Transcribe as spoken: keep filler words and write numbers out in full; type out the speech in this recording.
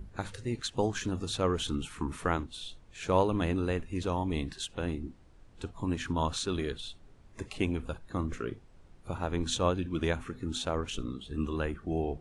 After the expulsion of the Saracens from France, Charlemagne led his army into Spain to punish Marsilius, the king of that country, for having sided with the African Saracens in the late war.